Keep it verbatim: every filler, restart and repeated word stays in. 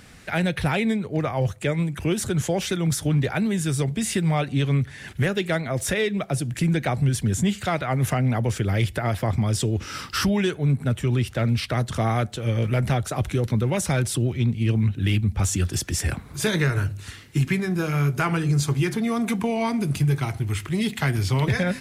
einer kleinen oder auch gern größeren Vorstellungsrunde an, wenn Sie so ein bisschen mal Ihren Werdegang erzählen. Also im Kindergarten müssen wir jetzt nicht gerade anfangen, aber vielleicht einfach mal so Schule und natürlich dann Stadtrat, äh, Landtagsabgeordneter, was halt so in Ihrem Leben passiert ist bisher. Sehr gerne. Ich bin in der damaligen Sowjetunion geboren, den Kindergarten überspringe ich, keine Sorge.